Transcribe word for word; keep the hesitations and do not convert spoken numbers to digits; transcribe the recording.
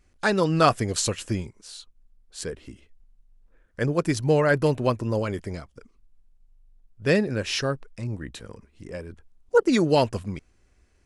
"I know nothing of such things," said he. "And what is more, I don't want to know anything of them." Then, in a sharp, angry tone, he added, "What do you want of me?"